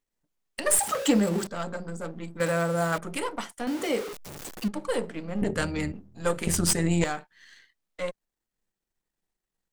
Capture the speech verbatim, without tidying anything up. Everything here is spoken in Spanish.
No sé por qué me gustaba tanto esa película, la verdad, porque era bastante, un poco deprimente también lo que sucedía. Eh,